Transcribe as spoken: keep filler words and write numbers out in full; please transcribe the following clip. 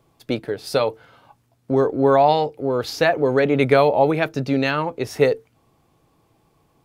speakers. So we're, we're all, we're set, we're ready to go. All we have to do now is hit